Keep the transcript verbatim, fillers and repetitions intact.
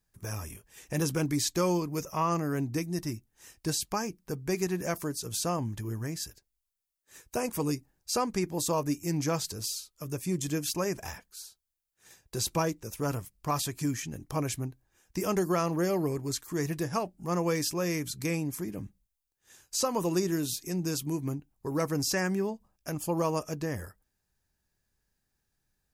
value and has been bestowed with honor and dignity, despite the bigoted efforts of some to erase it. Thankfully, some people saw the injustice of the Fugitive Slave Acts. Despite the threat of prosecution and punishment, the Underground Railroad was created to help runaway slaves gain freedom. Some of the leaders in this movement were Reverend Samuel and Florella Adair.